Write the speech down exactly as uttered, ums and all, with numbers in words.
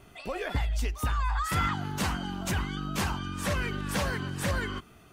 Pull your hatchets out. Stop.